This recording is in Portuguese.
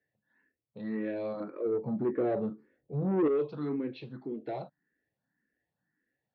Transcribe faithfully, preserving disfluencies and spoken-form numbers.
É, é complicado. Um ou outro eu mantive contato,